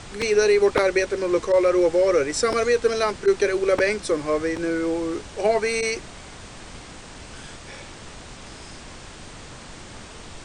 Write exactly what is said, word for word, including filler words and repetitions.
vidare i vårt arbete med lokala råvaror. I samarbete med lantbrukare Ola Bengtsson har vi nu har vi